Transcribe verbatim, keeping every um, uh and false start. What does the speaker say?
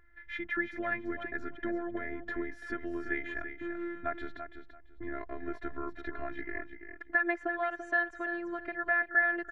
She treats language as a doorway to a civilization, not just, not just, you know, a list of verbs to conjugate. That makes a lot of sense when you look at her background. It's